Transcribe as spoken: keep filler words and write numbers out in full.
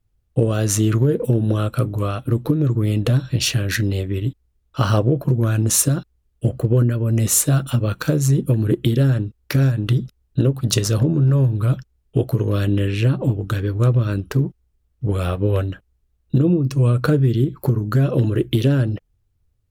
owazairwe omu mwaka gwa rukumi rwenda nshanju n'ebiri ahabw'okurwanisa okubonabonesa abakazi omuri Iran kandi n'okugyezaho munonga okurwanirira obugabe bw'abantu bwa boona. N'omuntu wa kabiri kuruga omuri Iran